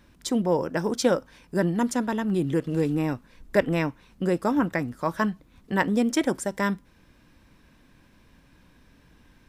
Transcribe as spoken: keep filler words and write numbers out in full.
Trung Bộ đã hỗ trợ gần năm trăm ba mươi lăm nghìn lượt người nghèo, cận nghèo, người có hoàn cảnh khó khăn, nạn nhân chất độc da cam,